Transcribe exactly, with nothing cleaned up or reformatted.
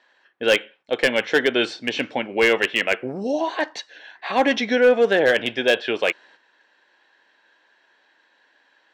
He's like, okay, I'm going to trigger this mission point way over here. I'm like, what? How did you get over there? And he did that too. I was like,